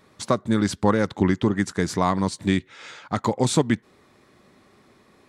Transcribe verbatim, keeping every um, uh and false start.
Ostatnili z poriadku liturgickej slávnosti ako osobitný